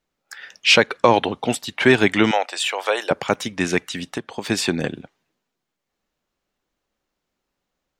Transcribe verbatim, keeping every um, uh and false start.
Chaque ordre constitué réglemente et surveille la pratique des activités professionnelles.